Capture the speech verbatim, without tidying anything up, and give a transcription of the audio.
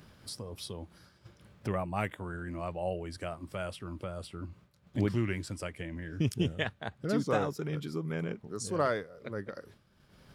stuff. So throughout my career, you know, I've always gotten faster and faster, including Would, since I came here. Yeah, yeah. two thousand inches a minute. That's yeah. what I like. I,